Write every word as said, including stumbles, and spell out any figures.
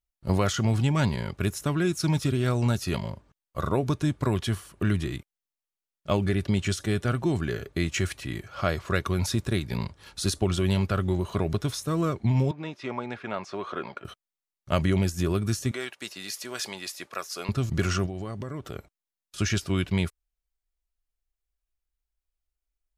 Вашему вниманию представляется материал на тему «Роботы против людей». Алгоритмическая торговля эйч эф ти (High Frequency Trading) с использованием торговых роботов стала модной темой на финансовых рынках. Объемы сделок достигают пятьдесят-восемьдесят процентов биржевого оборота. Существует миф